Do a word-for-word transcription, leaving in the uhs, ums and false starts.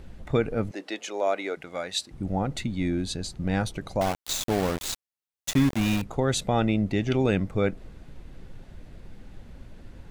output of the digital audio device that you want to use as the master clock source to the corresponding digital input